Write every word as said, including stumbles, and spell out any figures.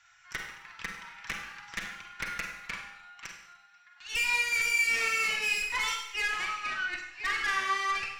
Yay! Thank you! Bye-bye!